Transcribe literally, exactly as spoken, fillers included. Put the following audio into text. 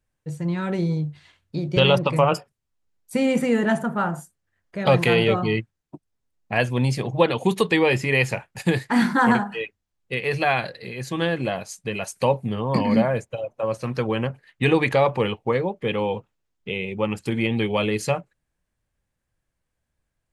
el señor y, y ¿De las tienen que... tofás? Sí, sí, de Last of Us, que me Ok, encantó. ok. Ah, es buenísimo. Bueno, justo te iba a decir esa, porque eh, es la, es una de las de las top, ¿no? Ahora está, está bastante buena. Yo la ubicaba por el juego, pero eh, bueno, estoy viendo igual esa.